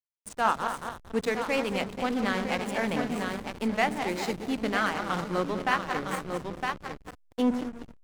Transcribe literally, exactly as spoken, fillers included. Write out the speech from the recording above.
Stocks, which are trading at twenty-nine x earnings, investors should keep an eye on global factors. Global factors.